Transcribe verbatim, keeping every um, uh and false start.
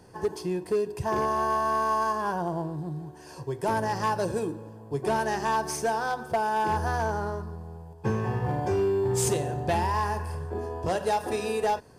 that you could count. We're gonna have a hoot, we're gonna have some fun. Sit back, put your feet up.